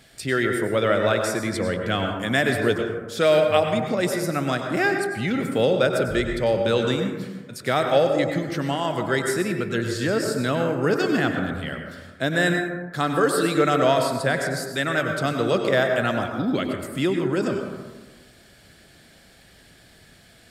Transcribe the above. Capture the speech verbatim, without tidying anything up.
criteria for whether I like cities or I don't, and that is rhythm. So I'll be places and I'm like, yeah, it's beautiful. That's a big, tall building. It's got all the accoutrement of a great city, but there's just no rhythm happening here. And then conversely, you go down to Austin, Texas, they don't have a ton to look at, and I'm like, ooh, I can feel the rhythm.